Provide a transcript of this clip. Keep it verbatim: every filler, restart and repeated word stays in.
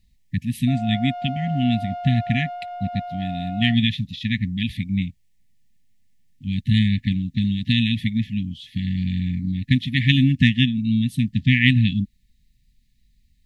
كانت لسه نازله جديد طبعا، وانا جبتها كراك. كانت اللعبه دي عشان تشتريها كانت بألف جنيه وقتها، كان كان وقتها الألف جنيه فلوس، فما كانش في حل ان انت غير مثلا تفعلها